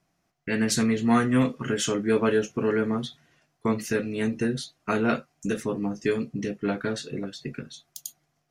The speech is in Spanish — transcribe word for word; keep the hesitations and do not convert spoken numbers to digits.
En ese mismo año resolvió varios problemas concernientes a la deformación de placas elásticas.